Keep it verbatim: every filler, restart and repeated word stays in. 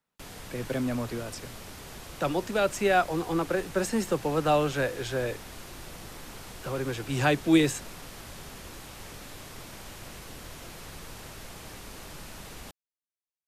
To je pre mňa motivácia. Tá motivácia, on, ona pre, presne si to povedal, že, že hovoríme, že vyhypuje sa.